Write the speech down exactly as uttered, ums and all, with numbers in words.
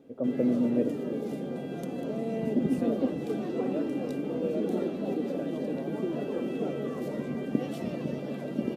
company में मेरे